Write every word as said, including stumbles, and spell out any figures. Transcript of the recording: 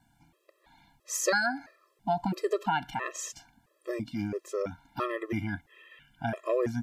Sir, welcome to the podcast. Thank you. It's an honor to be here. I always